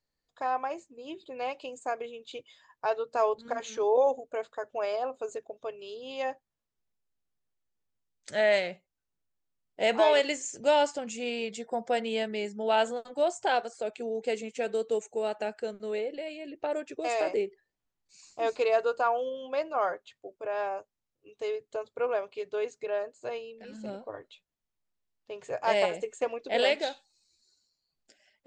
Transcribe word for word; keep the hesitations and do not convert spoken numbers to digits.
ficar mais livre, né? Quem sabe a gente adotar outro uhum. cachorro para ficar com ela, fazer companhia. É. É bom, Aí... eles gostam de, de companhia mesmo. O Aslan gostava, só que o que a gente adotou ficou atacando ele, aí ele parou de gostar é. dele. É, eu queria adotar um menor, tipo, pra não ter tanto problema, porque dois grandes aí, misericórdia. Tem que ser... A é. casa tem que ser muito grande. É legal.